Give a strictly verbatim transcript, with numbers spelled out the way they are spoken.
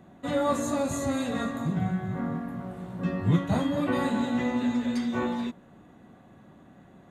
ささやく歌もない